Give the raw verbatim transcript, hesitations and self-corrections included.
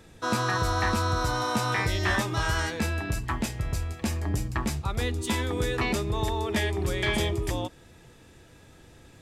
In your mind, I met you in the morning waiting for